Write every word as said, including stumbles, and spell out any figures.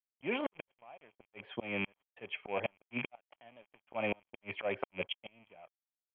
Usually the slider's the big swing and miss pitch for him. He got ten of his twenty-one swinging strikes on the changeup.